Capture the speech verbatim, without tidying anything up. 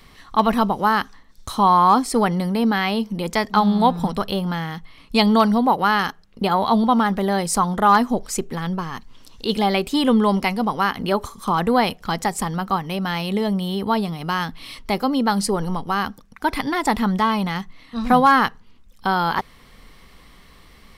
อบท.บอกว่าขอส่วนหนึ่งได้ไหมเดี๋ยวจะเอางบของตัวเองมาอย่างนนท์เขาบอกว่าเดี๋ยวเอางบประมาณไปเลยสองร้อยหกสิบล้านบาทอีกหลายๆที่รวมๆกันก็บอกว่าเดี๋ยวขอด้วยขอจัดสรรมาก่อนได้ไหมเรื่องนี้ว่ายังไงบ้างแต่ก็มีบางส่วนก็บอกว่าก็น่าจะทำได้นะเพราะว่าเอ่อ